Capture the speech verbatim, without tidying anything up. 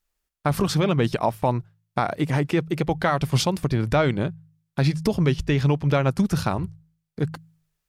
hij vroeg zich wel een beetje af van... Uh, ik, ik, heb, ik heb ook kaarten voor Zandvoort in de Duinen. Hij ziet er toch een beetje tegenop om daar naartoe te gaan. Ik,